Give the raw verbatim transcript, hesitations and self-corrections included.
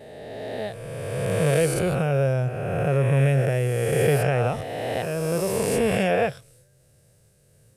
Even terug naar, de, naar het moment bij vrijdag.